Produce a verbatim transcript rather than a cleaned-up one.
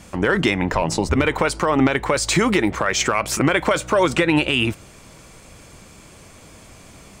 From their gaming consoles, the MetaQuest Pro and the MetaQuest two getting price drops. The MetaQuest Pro is getting a